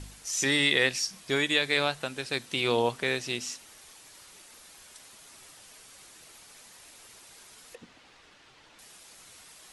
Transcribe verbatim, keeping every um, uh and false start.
Sí, es, yo diría que es bastante efectivo. ¿Vos qué decís?